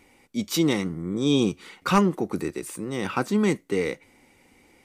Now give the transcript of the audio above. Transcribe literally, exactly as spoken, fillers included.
いちねんに韓国でですね、初めて